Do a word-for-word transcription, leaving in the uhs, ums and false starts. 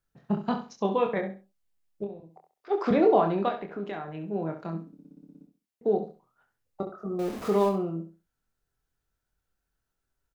저걸 어 그냥 그리는 거 아닌가? 근데 그게 아니고 약간 뭐 아 그 그런